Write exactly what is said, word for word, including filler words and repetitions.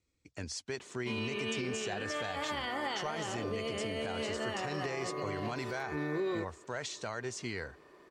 and spit-free nicotine satisfaction. Try Zyn nicotine pouches for ten days or your money back. Your fresh start is here.